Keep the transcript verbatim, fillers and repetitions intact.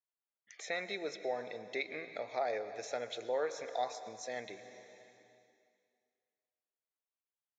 Sandy was born in Dayton, Ohio, the son of Dolores and Austin Sandy.